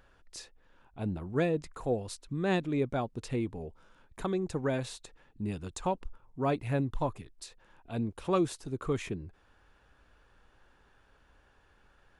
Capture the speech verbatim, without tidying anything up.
and the red coursed madly about the table, coming to rest near the top right-hand pocket and close to the cushion.